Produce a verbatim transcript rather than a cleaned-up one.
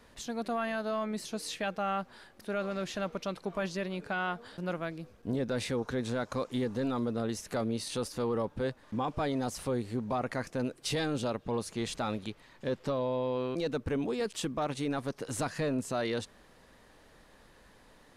Przygotowania do Mistrzostw Świata, które odbędą się na początku października w Norwegii. Nie da się ukryć, że jako jedyna medalistka Mistrzostw Europy ma Pani na swoich barkach ten ciężar polskiej sztangi. To nie deprymuje, czy bardziej nawet zachęca jeszcze?